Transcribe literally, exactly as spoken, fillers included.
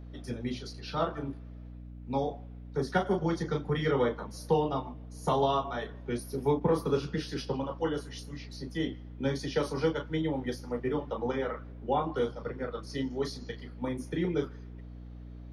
и динамический шардинг. Но, то есть как вы будете конкурировать там, с Тоном, с Solana? То есть вы просто даже пишете, что монополия существующих сетей, но их сейчас уже как минимум, если мы берем там Layer один, то их, например, там семь-восемь таких мейнстримных,